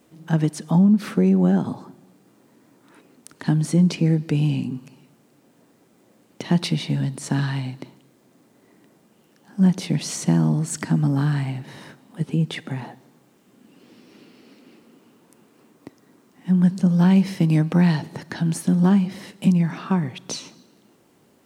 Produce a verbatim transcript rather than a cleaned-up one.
of its own free will, comes into your being, touches you inside, lets your cells come alive with each breath. And with the life in your breath comes the life in your heart.